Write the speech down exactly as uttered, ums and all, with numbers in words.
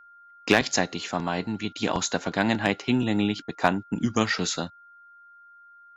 Gleichzeitig vermeiden wir die aus der Vergangenheit hinlänglich bekannten Überschüsse.